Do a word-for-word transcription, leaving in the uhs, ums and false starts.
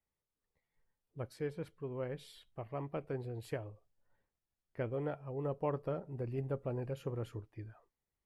L'accés es produeix per rampa tangencial, que dóna a una porta de llinda planera sobresortida.